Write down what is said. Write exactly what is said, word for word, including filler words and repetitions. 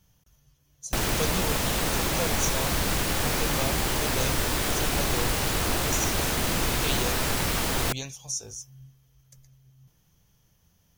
Sa compagnie regroupe Costa Mesa, Montauban, Belém, Salvador, Recife, Cayenne et Guyane française.